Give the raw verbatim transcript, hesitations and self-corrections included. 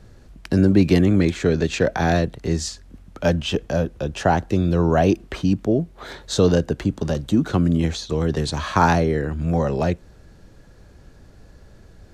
In the beginning, make sure that your ad is ad- uh, attracting the right people so that the people that do come in your store, there's a higher, more like